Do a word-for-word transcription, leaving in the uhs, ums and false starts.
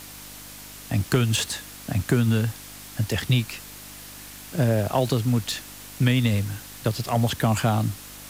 en kunst en kunde en techniek uh, altijd moet meenemen. Dat het anders kan gaan